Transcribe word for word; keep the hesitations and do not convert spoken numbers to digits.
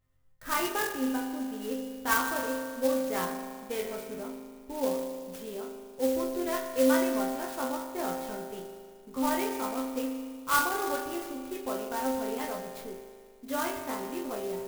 ଖାଇବା ପିଇବାକୁ ଦିଏ, ତାପରେ ମୋ ଯା, ଦେଢ଼ଶୁର, ପୁଅ, ଝିଅ ଓ ପୁତୁରା ଏମାନେ ମଧ୍ୟ ସମସ୍ତେ ଅଛନ୍ତି। ଘରେ ସମସ୍ତେ ଆମର ଗୋଟିଏ ସୁଖୀ ପରିବାର ଭଳିଆ ରହିଛୁ, ଜଏଣ୍ଟ ଫ୍ୟାମିଲି ଭଳିଆ।